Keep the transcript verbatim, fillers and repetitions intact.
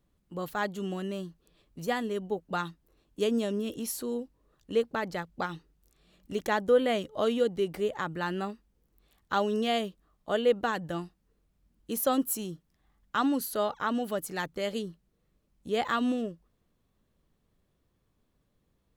Bofaju mone vian lebokpa yenyemye isu lekpa jakpa likadole oyo degré ablano awunyie olebadan isonti amuso amu ventilateri ye amu